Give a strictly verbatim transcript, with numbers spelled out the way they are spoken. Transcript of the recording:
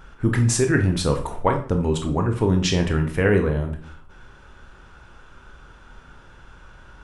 who considered himself quite the most wonderful enchanter in fairyland,